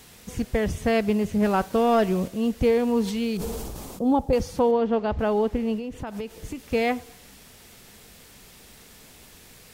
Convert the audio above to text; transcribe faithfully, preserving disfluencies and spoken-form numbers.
Se percebe nesse relatório em termos de uma pessoa jogar para outra e ninguém saber sequer